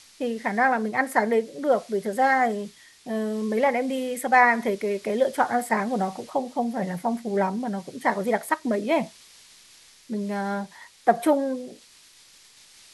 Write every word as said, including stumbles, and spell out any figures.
thì khả năng là mình ăn sáng đấy cũng được, vì thực ra thì uh, mấy lần em đi Sapa em thấy cái cái lựa chọn ăn sáng của nó cũng không không phải là phong phú lắm, mà nó cũng chả có gì đặc sắc mấy ấy. Mình uh, tập trung